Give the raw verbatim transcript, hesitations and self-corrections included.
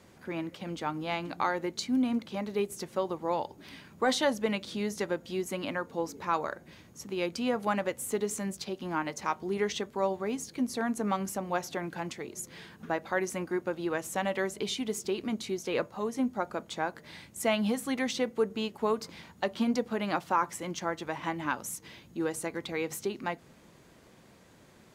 Korean Kim Jong-yang are the two named candidates to fill the role. Russia has been accused of abusing Interpol's power, so the idea of one of its citizens taking on a top leadership role raised concerns among some Western countries. A bipartisan group of U S senators issued a statement Tuesday opposing Prokopchuk, saying his leadership would be, quote, akin to putting a fox in charge of a henhouse. U S Secretary of State Mike